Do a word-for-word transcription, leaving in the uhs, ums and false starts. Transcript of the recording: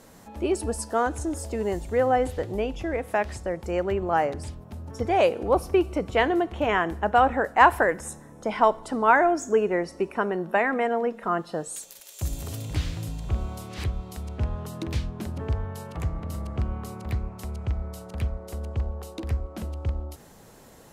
These Wisconsin students realize that nature affects their daily lives. Today, we'll speak to Jenna McCann about her efforts to help tomorrow's leaders become environmentally conscious.